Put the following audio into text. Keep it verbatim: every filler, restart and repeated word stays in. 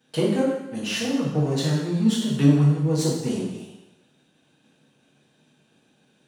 Tinker and Shorter Boys how you used to do when you was a baby.